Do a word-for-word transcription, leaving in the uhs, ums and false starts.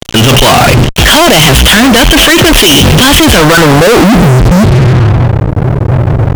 apply. Coda has turned up the frequency. Buses are running low.